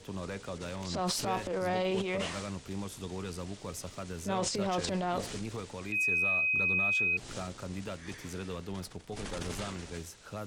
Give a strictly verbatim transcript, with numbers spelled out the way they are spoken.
rekao da je on so sve zbog potpora Draganu Primorcu dogovorio za Vukovar sa ha de zom, da će ispred njihove koalicije za gradonačelnika kandidat biti iz redova Domovinskog pokreta za zamjenika iz ha